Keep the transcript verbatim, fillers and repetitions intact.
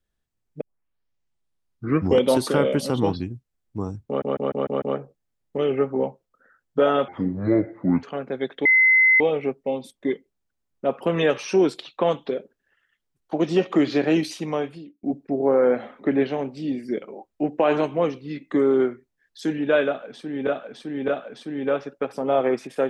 Je Ouais, vois, ce donc, serait un euh, peu en ça mon sens, but. Ouais. ouais, ouais, ouais, ouais, ouais, ouais, ouais, je vois. Ben, pour moi, pour être honnête avec toi, je pense que la première chose qui compte pour dire que j'ai réussi ma vie ou pour euh, que les gens disent, ou par exemple, moi, je dis que celui-là, là, celui-là, celui-là, celui-là, cette personne-là a réussi sa